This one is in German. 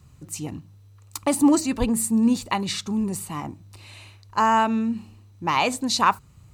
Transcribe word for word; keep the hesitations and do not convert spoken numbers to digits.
reduzieren. Es muss übrigens nicht eine Stunde sein. Ähm, meistens schafft